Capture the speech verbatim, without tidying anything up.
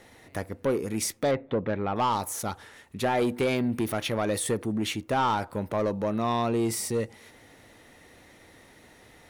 che poi rispetto per Lavazza, già ai tempi faceva le sue pubblicità con Paolo Bonolis,